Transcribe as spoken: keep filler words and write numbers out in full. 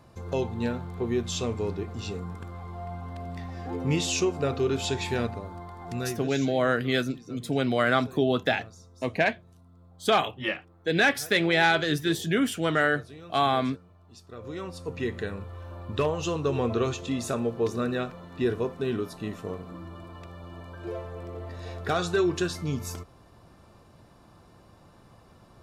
ognia, powietrza, wody i ziemi. Mistrzów natury wszechświata. To win more, he has to win more, and I'm cool with that. Okay? So, yeah. The next thing we have is this new swimmer. Um, I sprawując opiekę, dążą do mądrości i samopoznania pierwotnej ludzkiej formy. Każde uczestnictwo